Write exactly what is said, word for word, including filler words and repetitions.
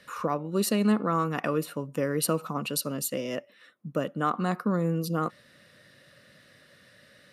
Probably saying that wrong. I always feel very self-conscious when I say it, but not macaroons, not